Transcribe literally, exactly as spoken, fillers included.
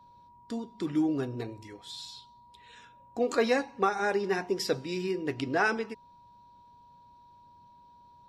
tutulungan ng Diyos. Kung kaya't maaari nating sabihin na ginamit